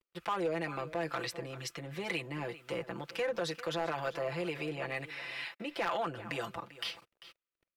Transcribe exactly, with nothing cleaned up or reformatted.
paljon enemmän paikallisten ihmisten verinäytteitä, mutta kertoisitko sairaanhoitaja Heli Viljanen, mikä on biopankki?